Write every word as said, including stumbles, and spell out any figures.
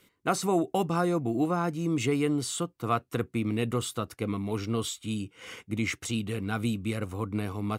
Na svou obhajobu uvádím, že jen sotva trpím nedostatkem možností, když přijde na výběr vhodného materiálu.